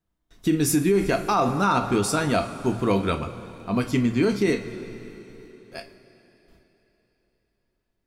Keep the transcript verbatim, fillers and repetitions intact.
Kimisi diyor ki al ne yapıyorsan yap bu programı. Ama kimi diyor ki